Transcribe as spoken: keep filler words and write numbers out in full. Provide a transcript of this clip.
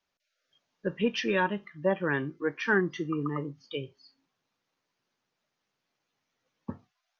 The patriotic veteran returned to the United States.